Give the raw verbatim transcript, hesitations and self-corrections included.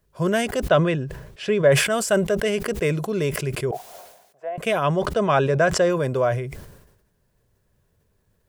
हुन हिक तमिल श्री वैष्णव संत ते हिकु तेलुगु लेखु लिख्यो, जंहिं खे आमुक्तमाल्यदा चयो वेंदो आहे।